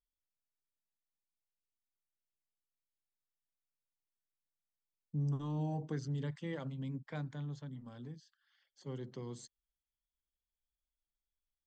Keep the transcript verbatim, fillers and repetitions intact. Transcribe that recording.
No, pues mira que a mí me encantan los animales, sobre todo